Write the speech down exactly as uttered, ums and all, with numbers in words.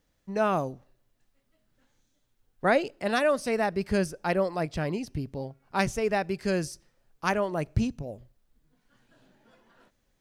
No. Right? And I don't say that because I don't like Chinese people. I say that because I don't like people.